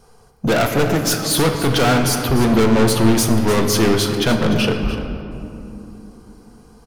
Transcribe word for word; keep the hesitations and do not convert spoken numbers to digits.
The Athletics swept the Giants to win their most recent World Series championship.